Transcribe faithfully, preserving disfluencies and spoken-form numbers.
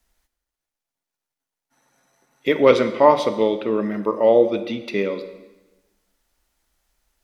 It was impossible to remember all the details.